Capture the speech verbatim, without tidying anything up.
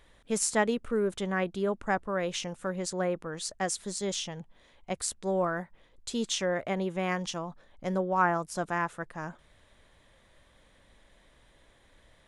His study proved an ideal preparation for his labors as physician, explorer, teacher, and evangel in the wilds of Africa.